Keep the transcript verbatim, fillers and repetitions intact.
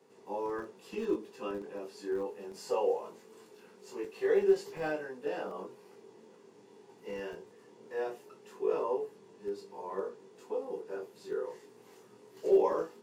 r cubed times f zero, and so on. So we carry this pattern down, and f twelve is r twelve f zero. Or